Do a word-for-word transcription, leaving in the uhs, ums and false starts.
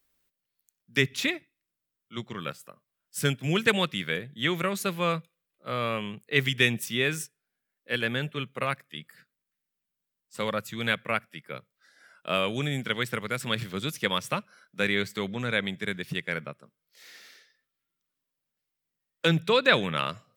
De ce lucrul ăsta? Sunt multe motive. Eu vreau să vă uh, evidențiez elementul practic sau rațiunea practică. Uh, unii dintre voi s-ar putea să mai fi văzut schema asta, dar este o bună reamintire de fiecare dată. Întotdeauna